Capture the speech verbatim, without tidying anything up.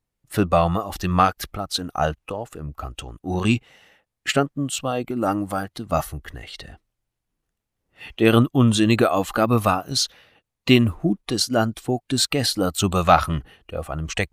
Apfelbaume auf dem Marktplatz in Altdorf im Kanton Uri standen zwei gelangweilte Waffenknechte. Deren unsinnige Aufgabe war es, den Hut des Landvogtes Gessler zu bewachen, der auf einem Steck